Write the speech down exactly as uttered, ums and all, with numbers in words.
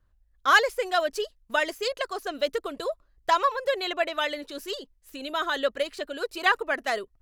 ఆలస్యంగా వచ్చి, వాళ్ళ సీట్ల కోసం వెతుక్కుంటూ, తమ ముందు నిలబడే వాళ్ళని చూసి సినిమా హాల్లో ప్రేక్షకులు చిరాకు పడతారు.